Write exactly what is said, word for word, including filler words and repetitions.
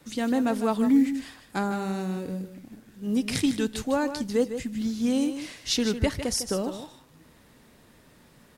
Je me souviens même avoir lu un, un écrit de toi qui devait être publié chez le Père Castor.